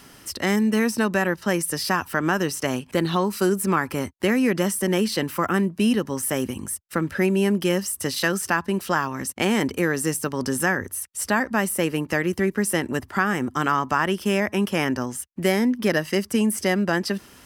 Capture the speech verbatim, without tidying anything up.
And there's no better place to shop for Mother's Day than Whole Foods Market. They're your destination for unbeatable savings, from premium gifts to show-stopping flowers and irresistible desserts. Start by saving thirty-three percent with Prime on all body care and candles. Then get a fifteen-stem bunch of